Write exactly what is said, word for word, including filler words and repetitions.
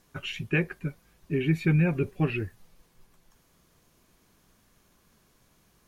Architecte et gestionnaire de projet.